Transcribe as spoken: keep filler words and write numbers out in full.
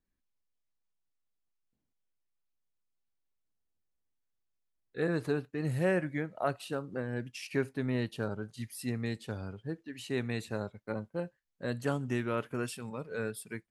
Evet, evet, beni her gün akşam e, bir çiğ köfte yemeye çağırır, cips yemeye çağırır. Hep de bir şey yemeye çağırır kanka. E, Can diye bir arkadaşım var. E, sürekli